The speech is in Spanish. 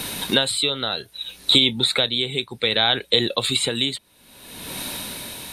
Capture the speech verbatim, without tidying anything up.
nacional, que buscaría recuperar el oficialismo